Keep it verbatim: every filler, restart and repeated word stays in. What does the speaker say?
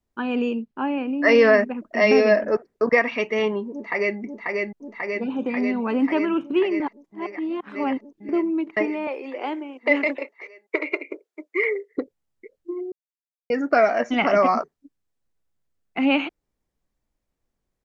اه يا ليل، اه يا ليل، ايوه بحب بحبها جدا. ايوه، وجرح تاني، الحاجات دي الحاجات دي الحاجات دي جرح تاني، الحاجات دي وبعدين الحاجات تامر دي وشيرين الحاجات بقى. دي نجح نجح هيحول نجح. ضمك ايوه. تلاقي الأمان، أنا كنت. يا صوتها صوتها لا ت- روعة. هي